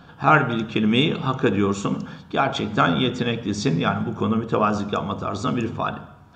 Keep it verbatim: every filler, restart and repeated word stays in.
Her bir kelimeyi hak ediyorsun. Gerçekten yeteneklisin. Yani bu konu mütevazılık yapma tarzına bir ifade.